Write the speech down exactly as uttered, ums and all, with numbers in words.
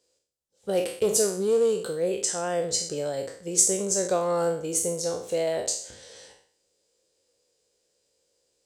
like, it's a really great time to be like, these things are gone, these things don't fit.